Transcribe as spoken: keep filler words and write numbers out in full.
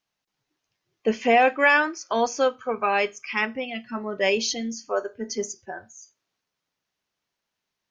The fairgrounds also provides camping accommodations for the participants.